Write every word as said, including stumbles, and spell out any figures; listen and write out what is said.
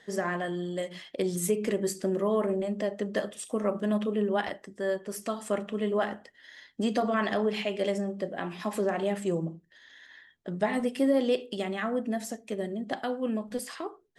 على ال- الذكر باستمرار، ان انت تبدأ تذكر ربنا طول الوقت، ت- تستغفر طول الوقت. دي طبعا اول حاجة لازم تبقى محافظ عليها في يومك. بعد كده ليه- يعني عود نفسك كده ان انت اول ما تصحى